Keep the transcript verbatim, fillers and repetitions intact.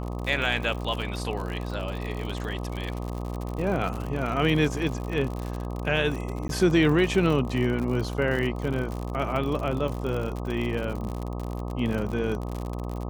and I ended up loving the story, so it, it was great to me. Yeah, yeah. I mean, it's it's it, uh, so the original Dune was very kind of. I I, I love the the um, you know the